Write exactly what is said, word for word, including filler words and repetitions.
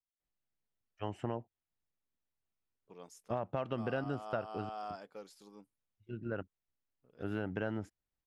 Jon Snow. Bran Stark. Aa pardon, Brandon Stark. Özür, Aa, karıştırdın. özür dilerim. Özür dilerim. Brandon Stark.